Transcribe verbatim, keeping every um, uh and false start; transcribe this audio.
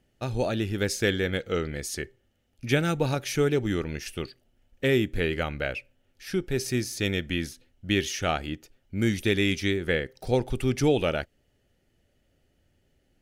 aleyhi ve selleme övmesi. Cenab-ı Hak şöyle buyurmuştur: Ey Peygamber! Şüphesiz seni biz bir şahit, müjdeleyici ve korkutucu olarak